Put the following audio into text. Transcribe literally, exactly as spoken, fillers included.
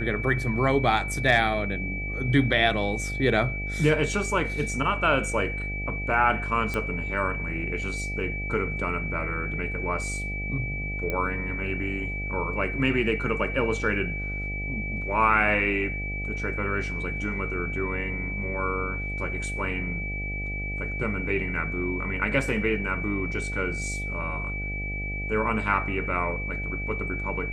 We're gonna bring some robots down and do battles, you know? Yeah, it's just like, it's not that it's like a bad concept inherently, it's just they could have done it better to make it less boring, maybe. Or like, maybe they could have like illustrated why the Trade Federation was like doing what they were doing more, to like explain like them invading Naboo. I mean, I guess they invaded Naboo just because uh, they were unhappy about like the, what the Republic